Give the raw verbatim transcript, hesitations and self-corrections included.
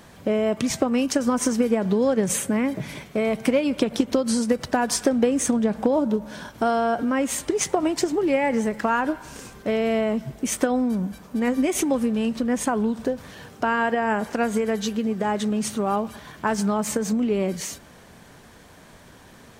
É, principalmente as nossas vereadoras, né? É, creio que aqui todos os deputados também são de acordo, uh, mas principalmente as mulheres, é claro, é, estão né, nesse movimento, nessa luta para trazer a dignidade menstrual às nossas mulheres.